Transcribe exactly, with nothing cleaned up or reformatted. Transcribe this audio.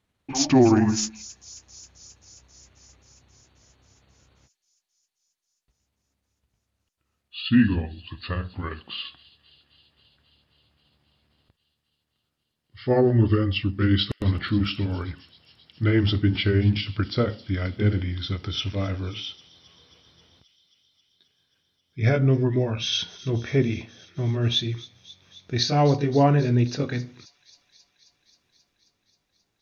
Stories. Seagulls attack wrecks. The following events are based on a true story. Names have been changed to protect the identities of the survivors. They had no remorse, no pity, no mercy. They saw what they wanted and they took it.